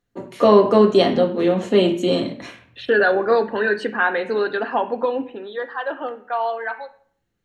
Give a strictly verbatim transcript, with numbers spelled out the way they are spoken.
够够点都不用费劲。是的，我跟我朋友去爬，每次我都觉得好不公平，因为它就很高，然后